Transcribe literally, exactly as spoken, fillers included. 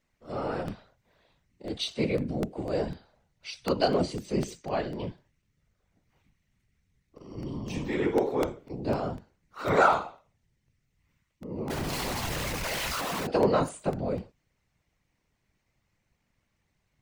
четыре буквы, что доносится из спальни. Четыре буквы? Да. Хра. Это у нас с тобой.